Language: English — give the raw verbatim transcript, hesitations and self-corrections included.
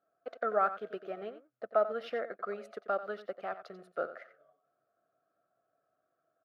A rocky beginning, the publisher agrees to publish the captain's book.